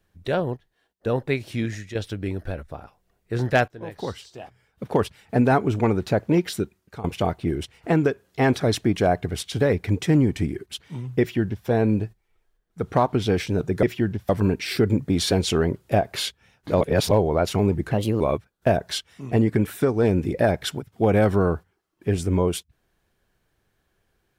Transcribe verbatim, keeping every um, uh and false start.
Don't, don't they accuse you just of being a pedophile? Isn't that the well, next of course. step? Of course. And that was one of the techniques that Comstock used and that anti-speech activists today continue to use. Mm-hmm. If you defend the proposition that the if your government shouldn't be censoring X, they'll say, oh, well, that's only because you love X. Mm-hmm. And you can fill in the X with whatever is the most